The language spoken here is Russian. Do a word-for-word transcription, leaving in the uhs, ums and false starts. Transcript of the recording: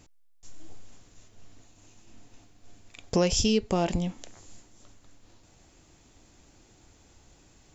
плохие парни